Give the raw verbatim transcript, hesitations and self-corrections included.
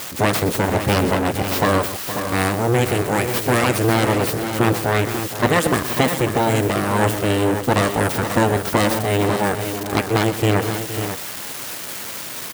working for the pandemic itself. Uh, we're making like slides and items monthly, but there's about fifty billion dollars being put out there for COVID testing, and we're like nineteen or